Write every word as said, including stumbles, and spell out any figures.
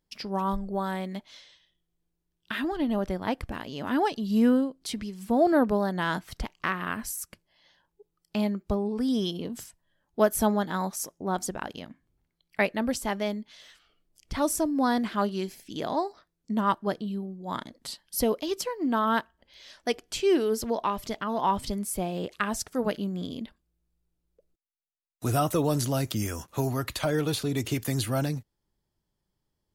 strong one. I want to know what they like about you. I want you to be vulnerable enough to ask and believe what someone else loves about you. All right, number seven, tell someone how you feel, not what you want. So eights are not, like twos will often, I'll often say, ask for what you need. Without the ones like you, who work tirelessly to keep things running,